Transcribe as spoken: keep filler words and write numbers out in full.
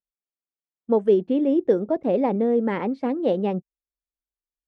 Một vị trí lý tưởng có thể là nơi mà ánh sáng nhẹ nhàng